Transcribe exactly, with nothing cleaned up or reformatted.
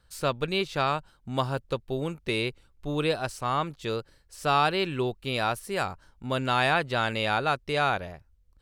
सभनें शा म्हत्तवपूर्ण ते पूरे असम च सारे लोकें आसेआ मनाया जाने आह्‌ला त्यहार ऐ।